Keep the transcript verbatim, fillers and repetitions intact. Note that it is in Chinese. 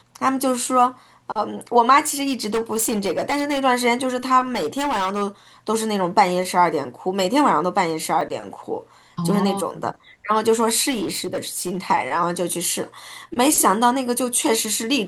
他们就是说，嗯，我妈其实一直都不信这个，但是那段时间就是她每天晚上都都是那种半夜十二点哭，每天晚上都半夜十二点哭，就是那哦，种的。然后就说试一试的心态，然后就去试，没想到那个就确实是立